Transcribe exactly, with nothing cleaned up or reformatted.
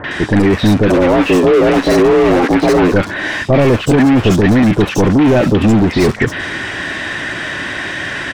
e con ellos nunca para los premios doménicos por vida dos mil dieciocho.